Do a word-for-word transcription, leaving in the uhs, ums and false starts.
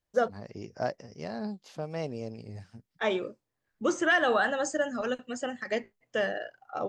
بالظبط. ايه آه، يعني انت فاهماني يعني. ايوه. بص بقى، لو انا مثلا هقول لك مثلا حاجات، آه، او